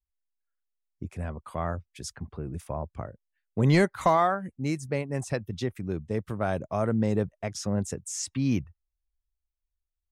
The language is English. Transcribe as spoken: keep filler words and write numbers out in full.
you can have a car just completely fall apart. When your car needs maintenance, head to Jiffy Lube. They provide automotive excellence at speed.